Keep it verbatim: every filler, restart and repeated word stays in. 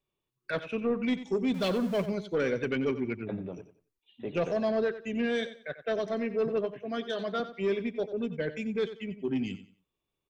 Absolutely খুবই দারুণ performance করে গেছে বেঙ্গল ক্রিকেটের মধ্যে। যখন আমাদের টিমে একটা কথা আমি বলবো সবসময় কি আমরা পিএলবি কখনোই ব্যাটিং বেস টিম করিনি,